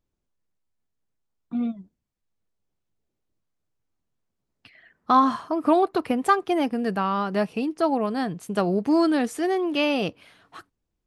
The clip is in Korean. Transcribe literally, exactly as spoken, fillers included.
음. 아, 음, 그런 것도 괜찮긴 해. 근데 나, 내가 개인적으로는 진짜 오븐을 쓰는 게